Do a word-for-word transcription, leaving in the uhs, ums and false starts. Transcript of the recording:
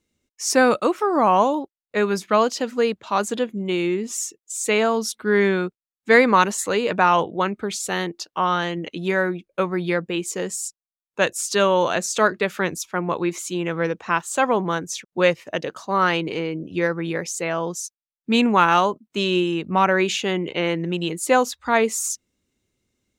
So overall, it was relatively positive news. Sales grew very modestly, about one percent on a year-over-year basis, but still a stark difference from what we've seen over the past several months with a decline in year-over-year sales. Meanwhile, the moderation in the median sales price